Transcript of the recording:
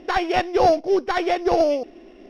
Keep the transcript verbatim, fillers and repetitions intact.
ใจเย็นอยู่กูใจเย็นอยู่